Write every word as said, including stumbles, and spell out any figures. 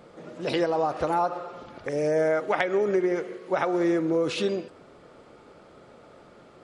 lix iyo labaatanaad waxaynu u nimi waxa weeye mooshin